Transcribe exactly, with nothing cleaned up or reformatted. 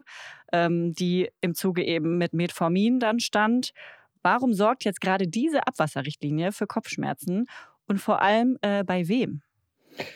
ähm, die im Zuge eben mit Metformin dann stand. Warum sorgt jetzt gerade diese Abwasserrichtlinie für Kopfschmerzen und vor allem äh, bei wem?